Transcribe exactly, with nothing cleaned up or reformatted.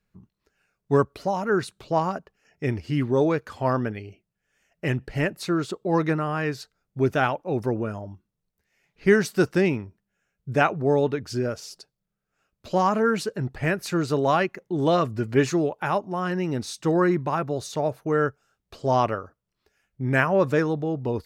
where plotters plot in heroic harmony, and pantsers organize without overwhelm. Here's the thing, that world exists. Plotters and pantsers alike love the visual outlining and story Bible software Plottr, now available both